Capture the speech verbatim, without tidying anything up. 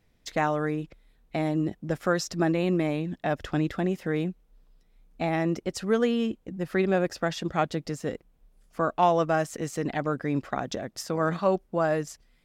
Gallery and the first Monday in May of twenty twenty-three. And it's really, the Freedom of Expression Project is, it for all of us, is an evergreen project. So our hope was,